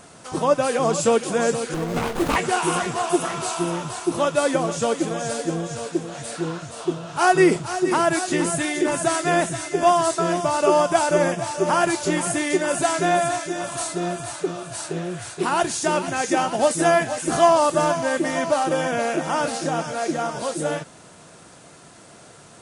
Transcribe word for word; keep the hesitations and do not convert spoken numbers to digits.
خدایا شکرت خدایا شکرت علی هر کی سینه زنه با من برادره هر کی سینه زنه هر شب نگم حسین خوابم نمیبره هر شب نگم حسین